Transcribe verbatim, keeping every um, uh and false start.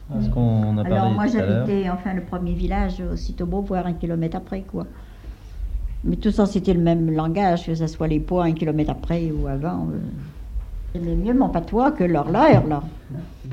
Ce qu'on a parlé Alors moi j'habitais, enfin le premier village, aussitôt Beauvoir, un kilomètre après quoi. Mais tout ça c'était le même langage, que ce soit les poids un kilomètre après ou avant. Euh... J'aimais mieux mon patois que l'horloge là.